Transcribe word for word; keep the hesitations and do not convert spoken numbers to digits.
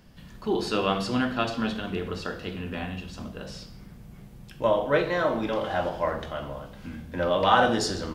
Cool. So, um, so when are customers going to be able to start taking advantage of some of this? Well, right now we don't have a hard timeline. Mm-hmm. You know, a lot of this is